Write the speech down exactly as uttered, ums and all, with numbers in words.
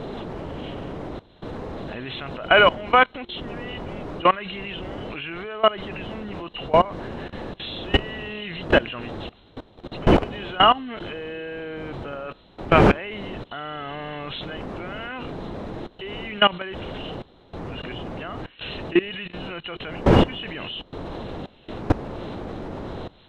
Elle est sympa. Alors, on va continuer donc, dans la guérison. Je vais avoir la guérison de niveau trois. C'est vital, j'ai envie de dire. Au niveau des armes, euh, bah, pareil, un sniper et une arbalète aussi. Parce que c'est bien. Et les détonateurs thermiques, parce que c'est bien aussi.